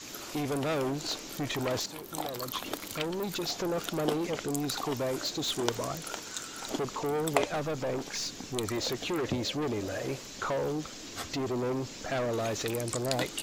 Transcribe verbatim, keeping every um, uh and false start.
even those who to my certain knowledge only just enough money at the musical banks to swear by, would call the other banks where their securities really lay, cold, deadening, paralysing and the like.